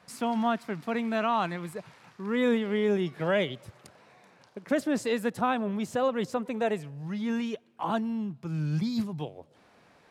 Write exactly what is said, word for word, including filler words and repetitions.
so much for putting that on. It was really, really great. Christmas is a time when we celebrate something that is really unbelievable.